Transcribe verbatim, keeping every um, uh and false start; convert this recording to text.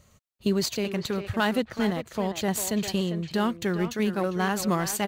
He was taken to a private clinic for Argentine Doctor Rodrigo Lasmar said